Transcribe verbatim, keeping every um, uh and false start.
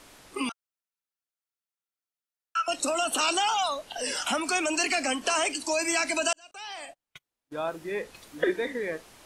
थोड़ा सालो, हम कोई मंदिर का घंटा है कि कोई भी आके बजा जाता है यार। ये ये देख रहे हैं